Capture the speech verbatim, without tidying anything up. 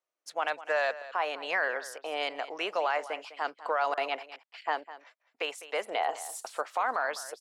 is one of the pioneers in legalizing hemp growing and hemp-based business for farmers